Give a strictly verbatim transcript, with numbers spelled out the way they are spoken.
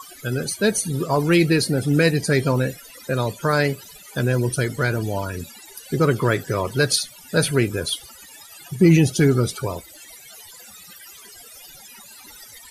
And let's, let's, I'll read this and let's meditate on it. Then I'll pray, and then we'll take bread and wine. We've got a great God. Let's, let's read this. Ephesians two, verse twelve.